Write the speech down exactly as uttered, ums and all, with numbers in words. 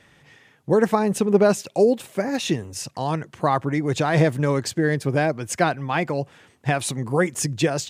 Where to find some of the best old fashions on property, which I have no experience with that, but Scott and Michael have some great suggestions.